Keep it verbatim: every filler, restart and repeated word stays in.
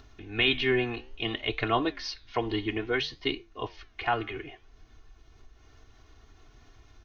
majoring in economics from the University of Calgary.